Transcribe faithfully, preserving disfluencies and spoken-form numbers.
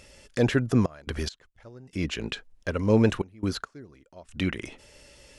entered the mind of his Capellan agent at a moment when he was clearly off duty.